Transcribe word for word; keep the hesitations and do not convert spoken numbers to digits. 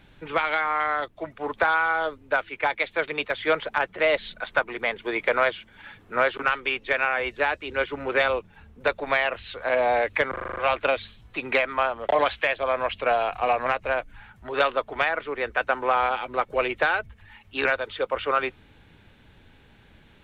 ens va comportar de ficar aquestes limitacions a tres establiments. Vull dir que no és, no és un àmbit generalitzat i no és un model de comerç eh, que nosaltres tinguem molt estès a la nostra, a la nostra model de comerç orientat amb la, amb la qualitat i una atenció personalitzada